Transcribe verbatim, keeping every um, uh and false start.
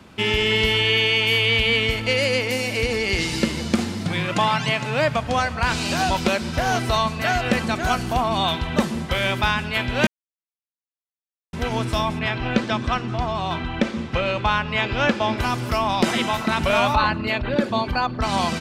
มือบอลเนี่ยเอ้ยประพวนพลังบอกเกิดผู้ซองเนี่ยเอ้ยจับคอนฟองมือบานเนี่ยเอ้ยผู้ซองเนี่ยเอ้ยจับคอนฟองเบอร์บานเนี่ยเอ้ยบอกรับรองให้บอกรับเบอร์บานเนี่ยเอ้ยบอกรับรอง